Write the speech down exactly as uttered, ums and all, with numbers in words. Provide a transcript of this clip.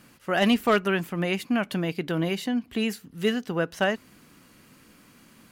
For any further information or to make a donation, please visit the website